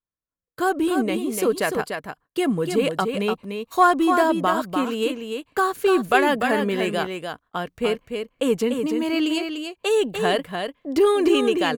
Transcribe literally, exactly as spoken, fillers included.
کبھی نہیں سوچا تھا کہ مجھے اپنے خوابیدہ باغ کے لیے کافی بڑا گھر ملے گا، اور پھر ایجنٹ نے میرے لیے ایک گھر ڈھونڈ ہی نکالا۔